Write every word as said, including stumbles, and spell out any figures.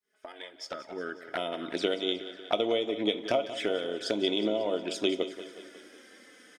finance dot org. Um, is there any other way they can get in touch or send you an email or just leave a